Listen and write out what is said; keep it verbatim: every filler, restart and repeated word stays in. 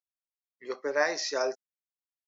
Gli operai si alzano